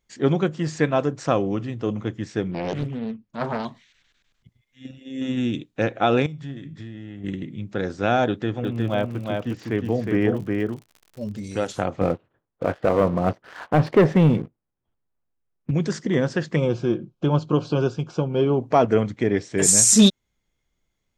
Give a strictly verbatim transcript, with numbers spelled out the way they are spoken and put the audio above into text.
Eu nunca quis ser nada de saúde, então eu nunca quis ser médico. Uhum. Aham. E é, além de, de empresário, teve uma época que eu quis ser bombeiro, que eu Bombeiro. achava, eu achava massa. Acho que assim, muitas crianças têm esse, têm umas profissões assim que são meio padrão de querer ser, né? Sim,